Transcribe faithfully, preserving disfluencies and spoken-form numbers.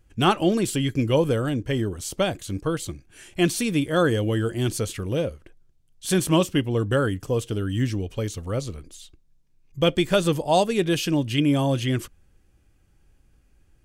not only so you can go there and pay your respects in person and see the area where your ancestor lived, since most people are buried close to their usual place of residence, but because of all the additional genealogy information